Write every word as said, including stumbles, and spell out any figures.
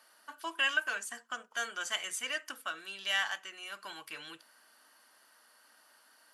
No puedo creer lo que me estás contando. O sea, ¿en serio tu familia ha tenido como que mucho